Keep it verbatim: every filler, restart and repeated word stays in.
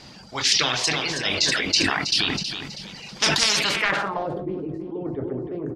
which started in the late twenty nineteen. The case discussed allows to be explore different things